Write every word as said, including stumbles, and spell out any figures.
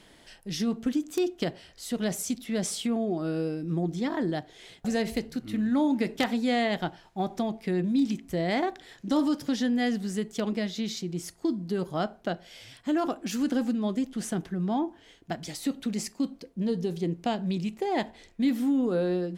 géopolitique, sur la situation euh, mondiale. Vous avez fait toute une longue carrière en tant que militaire. Dans votre jeunesse, vous étiez engagé chez les Scouts d'Europe. Alors, je voudrais vous demander tout simplement, bah, bien sûr, tous les scouts ne deviennent pas militaires, mais vous, euh,